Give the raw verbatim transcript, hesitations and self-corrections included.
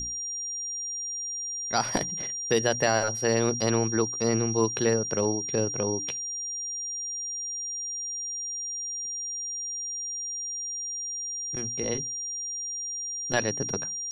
Ah, entonces ya te vas en un, en un, blu- en un bucle, de otro bucle, de otro bucle. Ok, dale, te toca.